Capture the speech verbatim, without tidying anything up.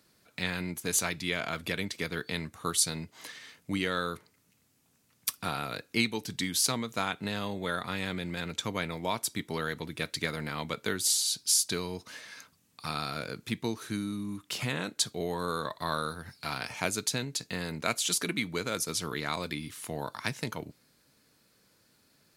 and this idea of getting together in person. We are uh, able to do some of that now where I am in Manitoba. I know lots of people are able to get together now, but there's still uh, people who can't or are uh, hesitant, and that's just going to be with us as a reality for, I think, a